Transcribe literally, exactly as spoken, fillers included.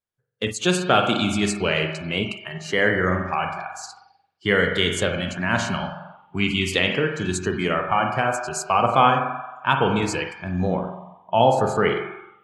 It's just about the easiest way to make and share your own podcast. Here at Gate seven International, we've used Anchor to distribute our podcast to Spotify, Apple Music, and more, all for free.